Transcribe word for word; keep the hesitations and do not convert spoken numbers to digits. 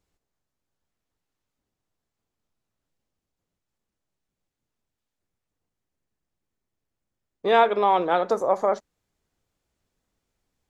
Ja, genau. Und mir hat das auch voll